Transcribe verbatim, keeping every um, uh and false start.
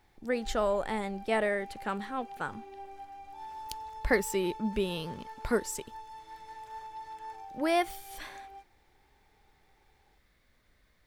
Rachel and get her to come help them. Percy being Percy. With